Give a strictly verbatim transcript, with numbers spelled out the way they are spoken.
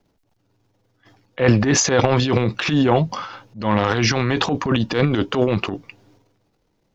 Elle dessert environ clients dans la région métropolitaine de Toronto.